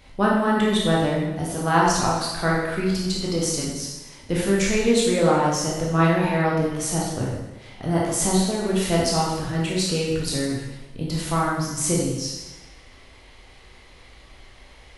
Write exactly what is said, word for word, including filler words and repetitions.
One wonders whether, as the last ox cart creaked into the distance, the fur traders realized that the miner heralded the settler, and that the settler would fence off the hunter's game preserve into farms and cities.